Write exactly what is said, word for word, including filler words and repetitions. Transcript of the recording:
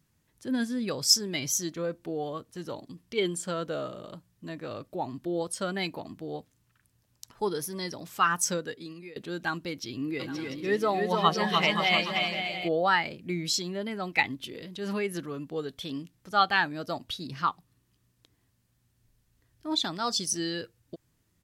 真的是有事没事就会播这种电车的那个广播，车内广播，或者是那种发车的音乐，就是当背景音乐，有一种我好像还在国外旅行的那种感觉，就是会一直轮播的听。不知道大家有没有这种癖好？那我想到其实